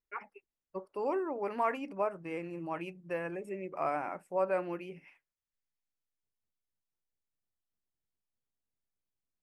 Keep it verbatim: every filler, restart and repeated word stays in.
رحت الدكتور والمريض برضه، يعني المريض لازم يبقى في وضع مريح.